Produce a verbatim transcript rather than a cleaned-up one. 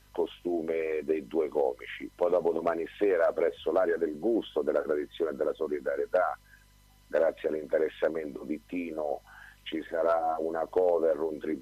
costume dei due comici. Poi dopo domani sera, presso l'Aria del Gusto, della tradizione e della solidarietà, grazie all'interessamento di Tino, ci sarà una cover, un